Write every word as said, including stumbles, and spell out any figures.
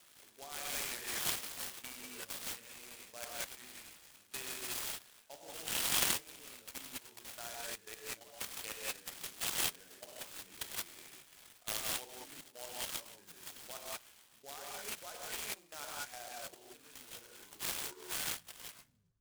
why he like is almost making people decide that they want to get it, they want to be, uh, or people want something to do. Why, why, why do you not have